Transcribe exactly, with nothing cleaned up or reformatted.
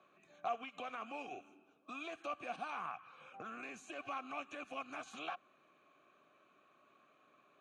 Are we gonna move? Lift up your heart. Receive anointing for next level.